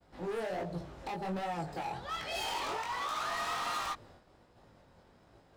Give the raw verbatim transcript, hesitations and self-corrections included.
grid of America.